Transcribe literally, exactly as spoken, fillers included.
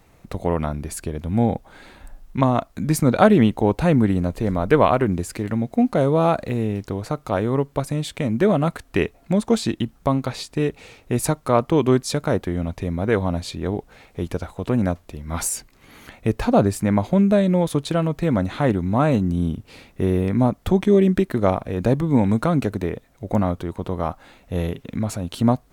ところなんですけれども、まあ、ですのである意味こうタイムリーなテーマではあるんですけれども、今回は、えーと、サッカーヨーロッパ選手権ではなくてもう少し一般化してサッカーとドイツ社会というようなテーマでお話をいただくことになっています。えただですね、まあ、本題のそちらのテーマに入る前に、えーまあ、東京オリンピックが大部分を無観客で行うということが、えー、まさに決まっ